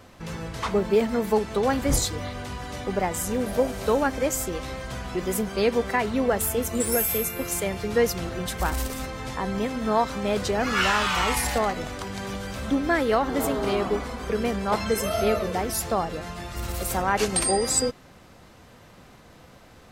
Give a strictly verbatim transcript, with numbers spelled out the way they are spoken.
O governo voltou a investir. O Brasil voltou a crescer. E o desemprego caiu a seis vírgula seis por cento em dois mil e vinte e quatro, a menor média anual da história. Do maior desemprego para o menor desemprego da história. O salário no bolso